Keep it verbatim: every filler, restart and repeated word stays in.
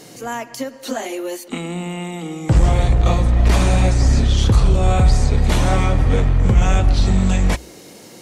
Like to play with mm, rite of passage, classic habit, imagining